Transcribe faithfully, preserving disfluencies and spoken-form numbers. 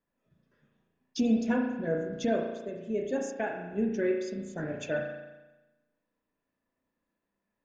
Gene Tempner joked that he had just gotten new drapes and furniture.